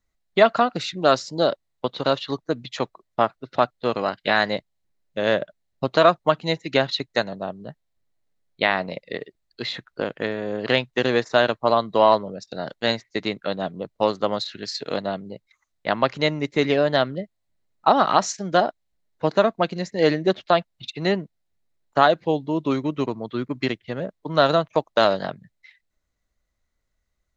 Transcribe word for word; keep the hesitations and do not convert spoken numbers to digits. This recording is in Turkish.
Ya kanka şimdi aslında fotoğrafçılıkta birçok farklı faktör var. Yani e, fotoğraf makinesi gerçekten önemli. Yani e, ışıkları, e, renkleri vesaire falan doğal mı mesela? Renk dediğin önemli. Pozlama süresi önemli. Yani makinenin niteliği önemli. Ama aslında fotoğraf makinesini elinde tutan kişinin sahip olduğu duygu durumu, duygu birikimi bunlardan çok daha önemli.